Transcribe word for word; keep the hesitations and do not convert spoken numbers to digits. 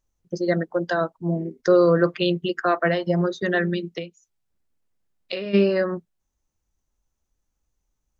Pues ella me contaba como todo lo que implicaba para ella emocionalmente. Eh,